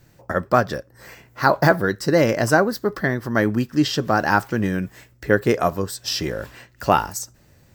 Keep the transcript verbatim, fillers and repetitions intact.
our budget. However, today, as I was preparing for my weekly Shabbat afternoon Pirkei Avos Shir class,